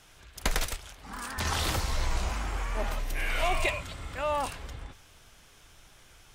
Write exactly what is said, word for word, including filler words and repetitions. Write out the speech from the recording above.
Okay. Oh.